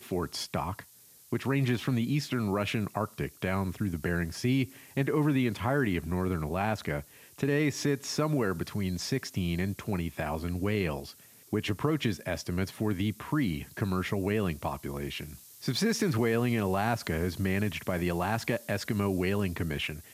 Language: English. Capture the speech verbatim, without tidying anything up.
Fort stock, which ranges from the eastern Russian Arctic down through the Bering Sea and over the entirety of northern Alaska, today sits somewhere between sixteen and twenty thousand whales, which approaches estimates for the pre-commercial whaling population. Subsistence whaling in Alaska is managed by the Alaska Eskimo Whaling Commission